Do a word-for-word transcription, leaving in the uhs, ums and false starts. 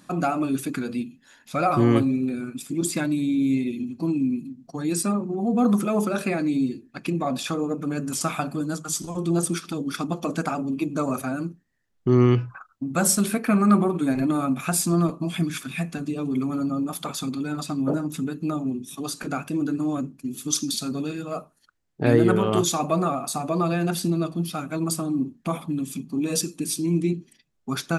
حد عمل الفكرة دي. فلا هو امم. ال- الفلوس يعني بيكون كويسة، وهو برضه في الأول وفي الآخر يعني أكيد بعد الشر وربنا يدي الصحة لكل الناس، بس برضه الناس مش هت- مش هتبطل تتعب وتجيب دواء، فاهم؟ امم. بس الفكرة إن أنا برضه يعني أنا بحس إن أنا طموحي مش في الحتة دي أوي، اللي هو أنا أنا أفتح صيدلية مثلا وأنام في بيتنا وخلاص كده أعتمد إن هو الفلوس من الصيدلية، لا. لأن أنا برضه ايوه. صعبانة صعبانة عليا نفسي إن أنا أكون شغال مثلا طحن في الكلية ست سنين دي، واشتغل